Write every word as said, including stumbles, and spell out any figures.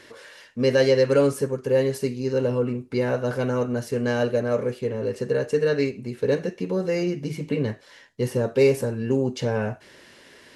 medalla de bronce por tres años seguidos en las Olimpiadas, ganador nacional, ganador regional, etcétera, etcétera, de diferentes tipos de disciplinas, ya sea pesas, lucha.